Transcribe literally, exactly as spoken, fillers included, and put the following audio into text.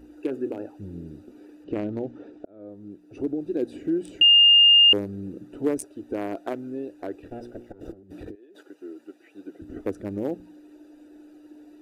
casse des barrières. Mmh, carrément. Euh, je rebondis là-dessus sur euh, toi, ce qui t'a amené à créer ce que tu es en train de créer, ce que je, depuis, depuis plus presque un an.